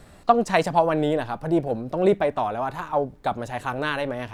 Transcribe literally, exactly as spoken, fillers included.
ต้องใช้เฉพาะวันนี้แหละครับพอดีผมต้องรีบไปต่อแล้วว่าถ้าเอากลับมาใช้ครั้งหน้าได้ไหมครับ